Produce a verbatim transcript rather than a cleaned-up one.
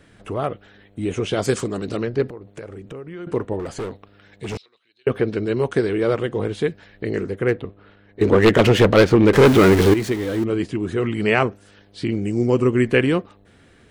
actuar. Y eso se hace fundamentalmente por territorio y por población. Esos son los criterios que entendemos que debería de recogerse en el decreto. En cualquier caso, si aparece un decreto en el que se dice que hay una distribución lineal sin ningún otro criterio,